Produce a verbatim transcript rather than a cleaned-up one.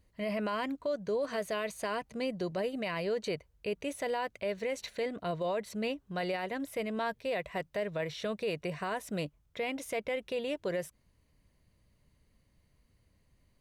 रहमान को दो हज़ार सात में दुबई में आयोजित एतिसलात एवरेस्ट फिल्म अवार्ड्स में मलयालम सिनेमा के अठहत्तर वर्षों के इतिहास में ट्रेंडसेटर के लिए पुरस्कृत